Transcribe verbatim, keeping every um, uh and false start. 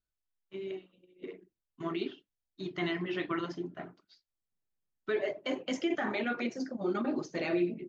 eh, morir y tener mis recuerdos intactos. Pero es, es que también lo piensas como no me gustaría vivir